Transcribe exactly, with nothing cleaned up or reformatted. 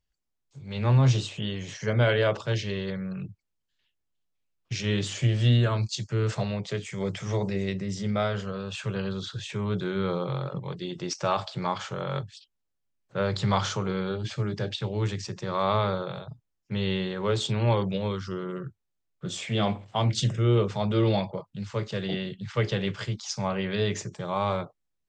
Mais non, non, j'y suis, je suis jamais allé. Après, j'ai, j'ai suivi un petit peu, enfin, bon, tu sais, tu vois toujours des, des images euh, sur les réseaux sociaux de euh, bon, des, des stars qui marchent, euh, euh, qui marchent sur le, sur le tapis rouge, et cetera euh. Mais ouais, sinon, euh, bon, euh, je, je suis un, un petit peu, enfin, de loin, quoi. Une fois qu'il y a les, une fois qu'il y a les prix qui sont arrivés, et cetera